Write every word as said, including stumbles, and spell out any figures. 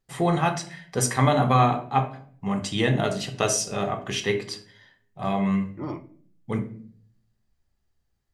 Mikrofon hat. Das kann man aber abmontieren. Also ich habe das äh, abgesteckt. Ähm, Ja. und